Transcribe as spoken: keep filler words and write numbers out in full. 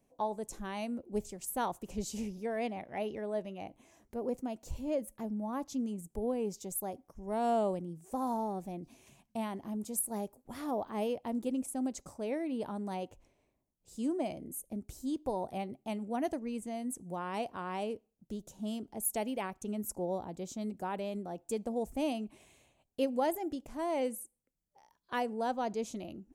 all the time with yourself because you're in it, right? You're living it. But with my kids, I'm watching these boys just like grow and evolve. And, and I'm just like, wow, I, I'm getting so much clarity on like humans and people. And, and one of the reasons why I became, I studied acting in school, auditioned, got in, like did the whole thing. It wasn't because I love auditioning.